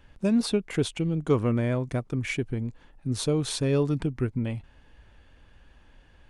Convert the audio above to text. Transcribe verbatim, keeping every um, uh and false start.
Then Sir Tristram and Gouvernail gat them shipping, and so sailed into Brittany.